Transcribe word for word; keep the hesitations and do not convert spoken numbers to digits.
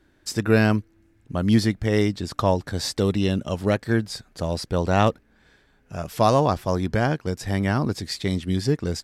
Instagram. My music page is called Custodian of Records. It's all spelled out. Uh, follow. I follow you back. Let's hang out. Let's exchange music. Let's